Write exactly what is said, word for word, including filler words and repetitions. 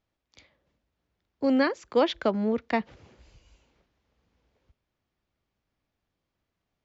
у нас кошка мурка